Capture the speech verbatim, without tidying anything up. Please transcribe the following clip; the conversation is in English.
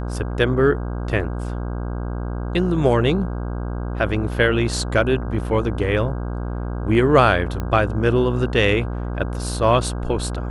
September tenth. In the morning, having fairly scudded before the gale, we arrived by the middle of the day at the Sauce Posta.